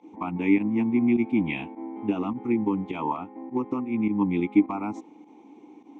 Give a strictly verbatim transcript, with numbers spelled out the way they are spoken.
kepandaian yang dimilikinya. Dalam primbon Jawa, weton ini memiliki paras